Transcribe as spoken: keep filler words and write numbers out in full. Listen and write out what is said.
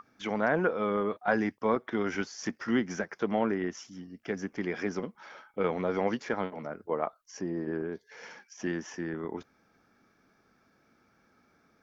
journal. Euh, à l'époque, euh, je ne sais plus exactement les, si, quelles étaient les raisons. Euh, on avait envie de faire un journal. Voilà, c'est, c'est, c'est